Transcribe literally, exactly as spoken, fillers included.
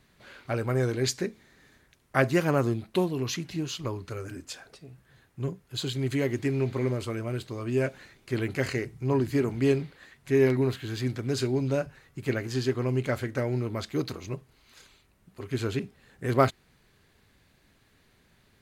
Alemania del Este, allí ha ganado en todos los sitios la ultraderecha. Sí. ¿No? Eso significa que tienen un problema los alemanes todavía, que el encaje no lo hicieron bien, que hay algunos que se sienten de segunda y que la crisis económica afecta a unos más que otros, ¿no? Porque es así. Es más,